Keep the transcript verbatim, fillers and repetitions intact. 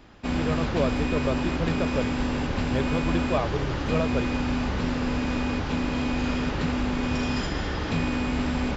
କିରଣକୁ ଅଧିକ ପ୍ରତିଫଳିତ କରି ମେଘଗୁଡ଼ିକୁ ଆହୁରି ଉଜ୍ଜ୍ୱଳ କରିଥାଏ।